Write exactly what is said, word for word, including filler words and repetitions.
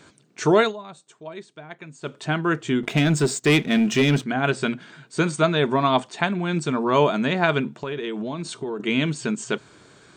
Troy lost twice back in September to Kansas State and James Madison. Since then, they've run off ten wins in a row, and they haven't played a one-score game since September.